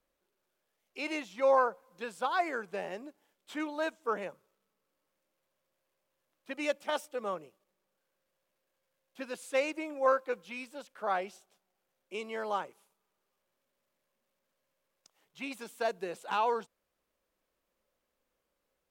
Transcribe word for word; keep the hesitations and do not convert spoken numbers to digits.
It is your desire then to live for Him, to be a testimony to the saving work of Jesus Christ in your life. Jesus said this, ours